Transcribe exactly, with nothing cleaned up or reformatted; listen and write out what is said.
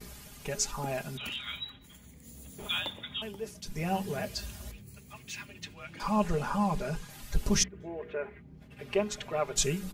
gets higher and I lift the outlet, the pump's having to work harder and harder to push the water against gravity.